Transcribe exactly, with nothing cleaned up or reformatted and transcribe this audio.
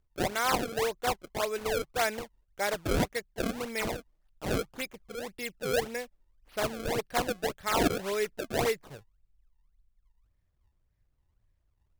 पुनः लोकक अवलोकन करबाक क्रममे औखिक त्रुटिपूर्ण संलेखन देखार होइत अछि।